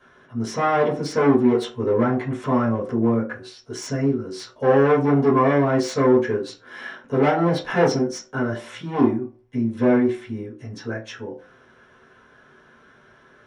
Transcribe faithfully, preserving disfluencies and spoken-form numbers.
On the side of the Soviets were the rank and file of the workers, the sailors, all of them demoralized soldiers, the landless peasants, and a few, a very few, intellectuals.